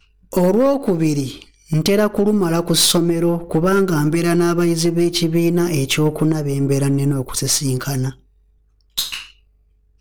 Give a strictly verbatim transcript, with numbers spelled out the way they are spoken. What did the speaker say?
Olwokubiri, ntera kulumala ku ssomero kubanga mbeera n'abayizi b'ekibiina ekyokunaba embeera nnina okusisinkana.